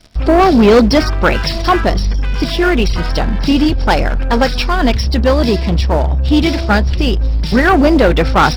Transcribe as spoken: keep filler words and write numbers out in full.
four-wheel disc brakes, compass, security system, C D player, electronic stability control, heated front seats, rear window defroster.